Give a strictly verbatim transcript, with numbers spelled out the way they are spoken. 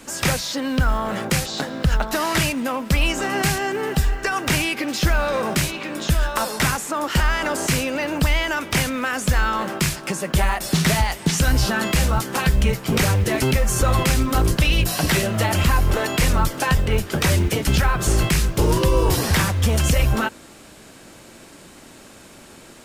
Rushing on, I don't need no reason, don't be control. I fly so high, no ceiling when I'm in my zone. Cause I got that sunshine in my pocket, got that good soul in my feet. I feel that hot blood in my body when it drops. Ooh, I can't take my